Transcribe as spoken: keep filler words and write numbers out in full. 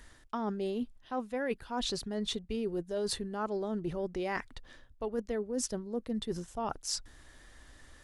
Ah me, how very cautious men should be with those who not alone behold the act, but with their wisdom look into the thoughts.